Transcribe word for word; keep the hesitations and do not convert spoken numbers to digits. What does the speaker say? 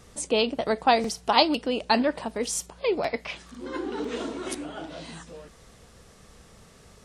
gig that requires bi-weekly undercover spy work.